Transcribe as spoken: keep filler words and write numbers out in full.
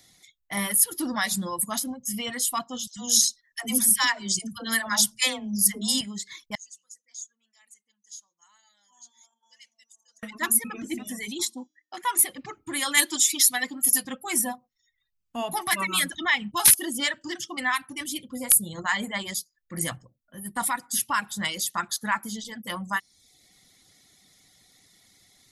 uh, sobretudo o mais novo, gosta muito de ver as fotos dos aniversários, de quando ele era mais pequeno, dos amigos, e às vezes depois até choramingar, dizer que tem muitas saudades. Estava sempre a pedir para fazer isto. Ele sempre, por, por ele era todos os fins de semana que eu me fazia outra coisa. Oh, completamente. Mãe, posso trazer, podemos combinar, podemos ir. Depois é assim, ele dá ideias, por exemplo, está farto dos parques, né? Esses parques grátis, a gente é onde vai.